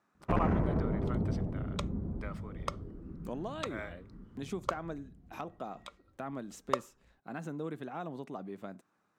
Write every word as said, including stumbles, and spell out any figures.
طلع من دوري الفانتسي بتاع دافوري والله. آه. نشوف تعمل حلقة تعمل سبيس عن أحسن دوري في العالم وتطلع بفانتسي.